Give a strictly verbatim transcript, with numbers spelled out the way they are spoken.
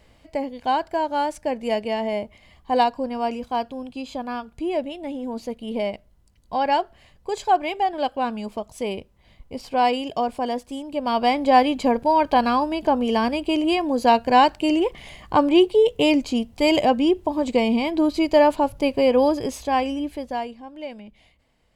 तहकीकात का आगाज़ कर दिया गया है। हलाक होने वाली खातून की शनाख्त भी अभी नहीं हो सकी है। और अब कुछ ख़बरें बैनुल अक़वामी उफ़क़ से। इसराइल और फ़लस्तीन के माबैन जारी झड़पों और तनाव में कमी लाने के लिए मुज़ाकरात के लिए अमरीकी एलची तेल अवीव पहुँच गए हैं। दूसरी तरफ हफ्ते के रोज़ इसराइली फ़िज़ाई हमले में